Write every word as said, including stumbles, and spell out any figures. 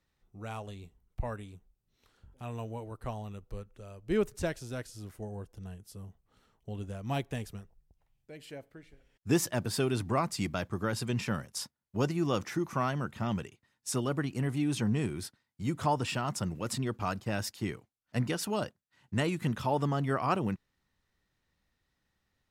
rally, party. I don't know what we're calling it, but uh, be with the Texas X's of Fort Worth tonight. So we'll do that. Mike, thanks, man. Thanks, Chef. Appreciate it. This episode is brought to you by Progressive Insurance. Whether you love true crime or comedy, celebrity interviews or news, you call the shots on what's in your podcast queue. And guess what? Now you can call them on your auto.